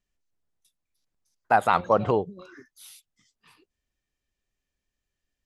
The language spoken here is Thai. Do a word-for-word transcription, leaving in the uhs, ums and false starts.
แต่สามคนถูก